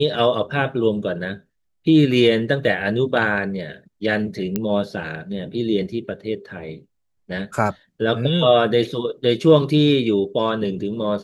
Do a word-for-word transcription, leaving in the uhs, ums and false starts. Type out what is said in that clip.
นี่เอาเอาภาพรวมก่อนนะพี่เรียนตั้งแต่อนุบาลเนี่ยยันถึงมสามเนี่ยพี่เรียนที่ประเทศไทยนะครับแล้วก็อืมในส่วนในช่วงที่อยู่ปหนึ่งถึงม